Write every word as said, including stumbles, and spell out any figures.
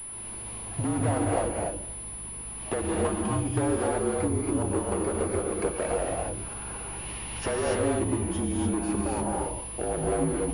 dilakukan dan bisa berhenti untuk perkataan. Saya benci semua orang yang